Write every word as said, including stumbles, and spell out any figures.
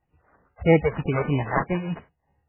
Here's the situation that happened.